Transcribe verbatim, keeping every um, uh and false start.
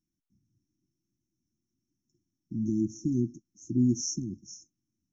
They shoot three six.